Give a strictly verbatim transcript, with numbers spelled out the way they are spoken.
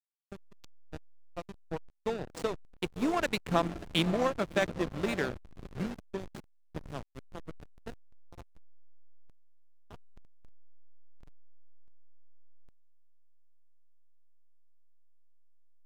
goals. So if you want to become a more effective leader, you will become